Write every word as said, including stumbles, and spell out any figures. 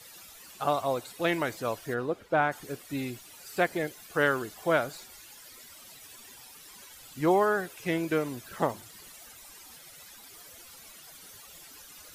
I'll, I'll explain myself here. Look back at the second prayer request. Your kingdom come.